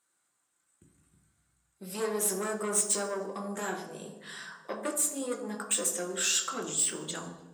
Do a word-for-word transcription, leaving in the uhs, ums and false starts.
Wiele złego zdziałał on dawniej, obecnie jednak przestał już szkodzić ludziom.